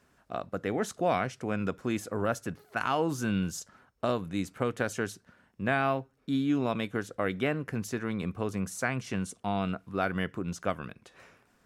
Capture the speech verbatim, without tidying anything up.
Uh, but they were squashed when the police arrested thousands of these protesters. Now, E U lawmakers are again considering imposing sanctions on Vladimir Putin's government.